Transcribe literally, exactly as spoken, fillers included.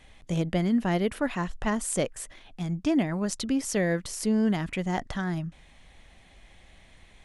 They had been invited for half past six, and dinner was to be served soon after that time.